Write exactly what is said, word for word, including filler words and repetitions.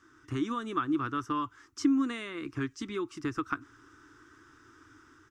대의원이 많이 받아서 친문의 결집이 혹시 돼서 가...